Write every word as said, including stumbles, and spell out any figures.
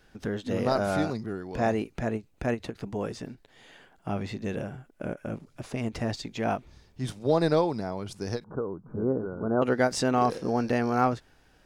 Thursday. You're not uh, feeling very well. Patty, Patty, Patty took the boys and obviously did a a, a fantastic job. He's one and zero now as the head coach. Yeah. Uh, when Elder got sent off yeah. the one day when I was